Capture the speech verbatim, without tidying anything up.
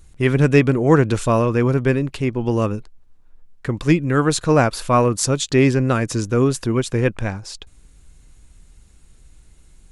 Even had they been ordered to follow, they would have been incapable of it. Complete nervous collapse followed such days and nights as those through which they had passed.